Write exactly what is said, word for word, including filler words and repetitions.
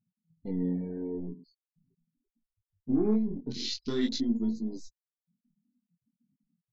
And mm, thirty-two versus